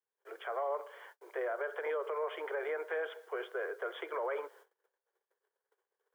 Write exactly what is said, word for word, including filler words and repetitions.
luchador, de haber tenido todos los ingredientes pues de, del siglo veinte.